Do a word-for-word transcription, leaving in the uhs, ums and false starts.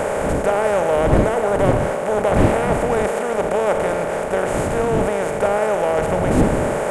dialogue, and now we're about, we're about halfway through the book, and there's still these dialogues, but we